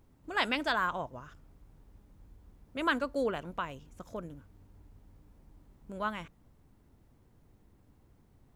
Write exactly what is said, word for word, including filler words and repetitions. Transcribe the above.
เมื่อไหร่แม่งจะลาออกวะไม่มันก็กูแหละต้องไปสักคนหนึ่งมึงว่าไง